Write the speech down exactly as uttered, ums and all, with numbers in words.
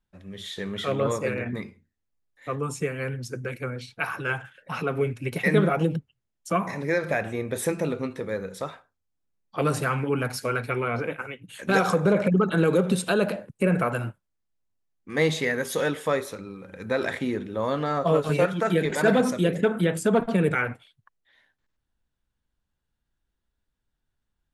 مش مش اللي هو خلاص يا غالي. بالاتنين. خلاص يا غالي، مصدقك يا باشا. احلى احلى بوينت ليك، احنا كده انت متعادلين. احنا صح. كده متعادلين، بس انت اللي كنت بادئ صح. خلاص يا عم، اقول لك سؤالك يلا يعني. لا خد لا بالك، خلي بالك، انا لو جاوبت سؤالك كده نتعادلنا. ماشي، يعني ده السؤال الفيصل، ده الاخير، لو انا اه، ي- خسرتك يبقى انا يكسبك كسبت. يكسب يكسبك يا نتعادل.